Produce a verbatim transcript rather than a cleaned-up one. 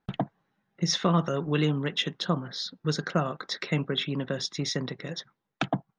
His father, William Richard Thomas, was a clerk to Cambridge University Syndicate.